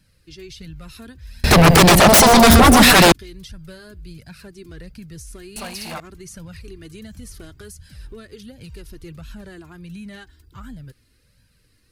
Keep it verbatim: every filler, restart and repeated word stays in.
جيش البحر حريق شباب بأحد مراكب الصيد في عرض سواحل مدينة صفاقس وإجلاء كافة البحارة العاملين على